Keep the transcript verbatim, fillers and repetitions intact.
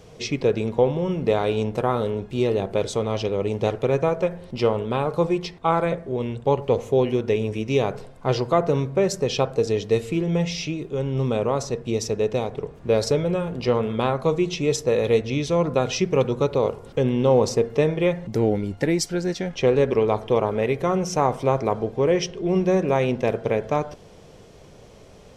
Ieșită din comun de a intra în pielea personajelor interpretate, John Malkovich are un portofoliu de invidiat. A jucat în peste șaptezeci de filme și în numeroase piese de teatru. De asemenea, John Malkovich este regizor, dar și producător. În nouă septembrie două mii treisprezece, celebrul actor american s-a aflat la București, unde l-a interpretat